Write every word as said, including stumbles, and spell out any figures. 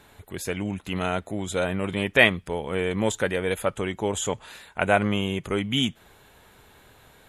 Questa è l'ultima accusa in ordine di tempo, eh, Mosca di avere fatto ricorso ad armi proibite.